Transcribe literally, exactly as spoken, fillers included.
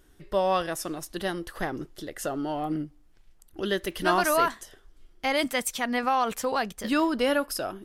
Bara sådana studentskämt liksom och, och lite knasigt. Är det inte ett karnevaltåg typ? Jo, det är det också.